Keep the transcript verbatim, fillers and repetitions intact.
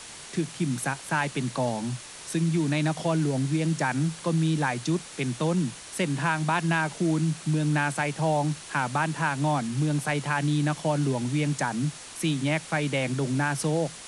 ถูกทิ่มสะทรายเป็นกองซึ่งอยู่ในนครหลวงเวียงจันทน์ก็มีหลายจุดเป็นต้นเส้นทางบ้านนาคูนเมืองนาไซทองหาบ้านทางอนเมืองไซธานีนครหลวงเวียงจันทน์สี่แยกไฟแดงดงนาโซก